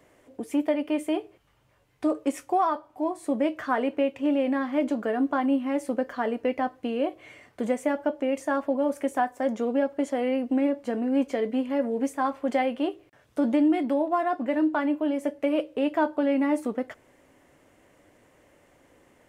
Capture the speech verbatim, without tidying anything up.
उसी तरीके से तो इसको आपको सुबह खाली पेट ही लेना है। जो गर्म पानी है सुबह खाली पेट आप पिए तो जैसे आपका पेट साफ होगा उसके साथ साथ जो भी आपके शरीर में जमी हुई चर्बी है वो भी साफ हो जाएगी। तो दिन में दो बार आप गर्म पानी को ले सकते हैं। एक आपको लेना है सुबह